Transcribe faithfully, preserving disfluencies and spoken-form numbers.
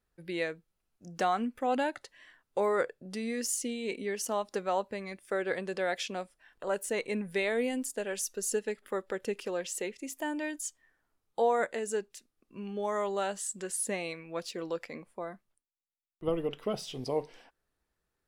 be a done product? Or do you see yourself developing it further in the direction of, let's say, invariants that are specific for particular safety standards? Or is it more or less the same what you're looking for? Very good question. So